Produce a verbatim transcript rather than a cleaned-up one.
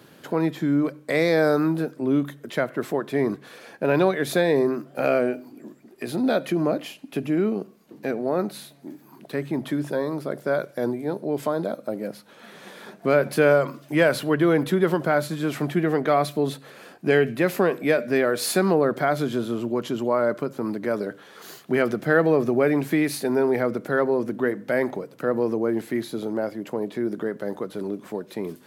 twenty-two and Luke chapter fourteen. And I know what you're saying. Uh, isn't that too much to do at once? Taking two things like that? And you know, we'll find out, I guess. But uh, yes, we're doing two different passages from two different Gospels. They're different, yet they are similar passages, which is why I put them together. We have the parable of the wedding feast, and then we have the parable of the great banquet. The parable of the wedding feast is in Matthew twenty-two, the great banquet's in Luke fourteen.